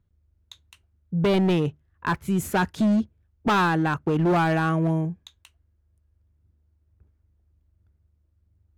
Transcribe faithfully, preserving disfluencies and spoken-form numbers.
Benin àti Ṣakí pààlà pẹ̀lú ara wọn.